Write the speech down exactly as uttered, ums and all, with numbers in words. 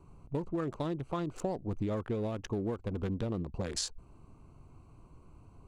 Both were inclined to find fault with the archaeological work that had been done on the place.